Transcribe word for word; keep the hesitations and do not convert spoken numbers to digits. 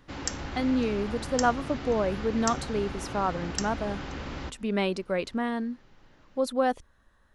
and knew that the love of a boy who would not leave his father and mother to be made a great man was worth